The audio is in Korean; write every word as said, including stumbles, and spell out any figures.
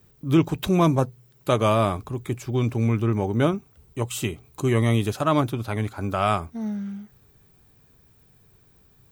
늘 고통만 받다가 그렇게 죽은 동물들을 먹으면 역시 그 영향이 이제 사람한테도 당연히 간다. 음.